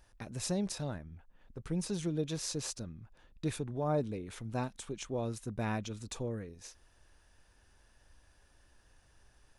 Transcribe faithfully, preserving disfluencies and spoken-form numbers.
At the same time, the prince's religious system differed widely from that which was the badge of the Tories.